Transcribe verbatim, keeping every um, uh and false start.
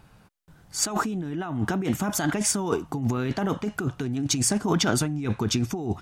Sau khi nới lỏng các biện pháp giãn cách xã hội cùng với tác động tích cực từ những chính sách hỗ trợ doanh nghiệp của chính phủ,